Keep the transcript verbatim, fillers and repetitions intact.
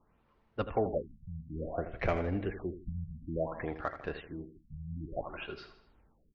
The pullback has become an industry marketing practice used by publishers.